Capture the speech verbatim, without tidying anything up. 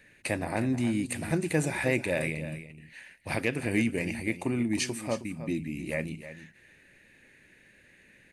كان عندي كان عندي كذا حاجة يعني، وحاجات غريبة يعني، حاجات كل اللي بيشوفها بي بي بي يعني